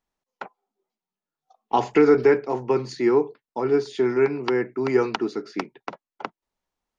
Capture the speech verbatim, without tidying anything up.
After the death of Bunseo, all his children were too young to succeed.